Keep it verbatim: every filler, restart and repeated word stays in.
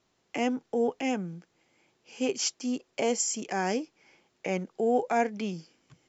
M O M H T S C I and O R D